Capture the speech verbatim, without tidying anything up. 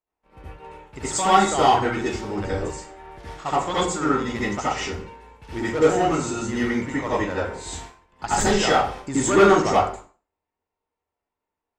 Its five-star heritage hotels have considerably gained traction, with performances nearing pre-COVID levels. Essentia is well on track